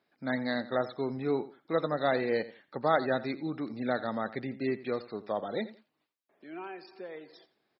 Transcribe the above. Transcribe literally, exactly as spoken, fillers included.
နိုင်ငံ Glasgow မြို့ ကုလသမဂ္ဂရဲ့ ကမ္ဘာ့ရာသီဥတုညီလာခံမှာ ကတိပေးပြောဆိုသွားပါတယ်။ The United States